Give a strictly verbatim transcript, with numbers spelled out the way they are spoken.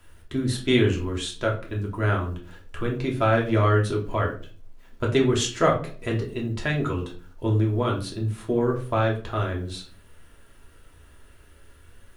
Two spears were stuck in the ground twenty-five yards apart, but they were struck and entangled only once in four or five times.